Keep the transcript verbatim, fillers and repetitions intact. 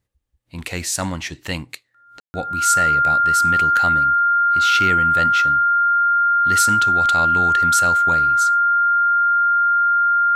in case someone should think that what we say about this middle coming is sheer invention. Listen to what our Lord himself weighs.